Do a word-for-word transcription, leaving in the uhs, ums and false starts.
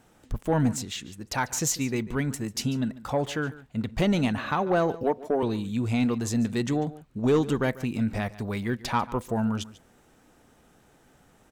performance issues, the toxicity they bring to the team and the culture, and depending on how well or poorly you handle this individual, will directly impact the way your top performers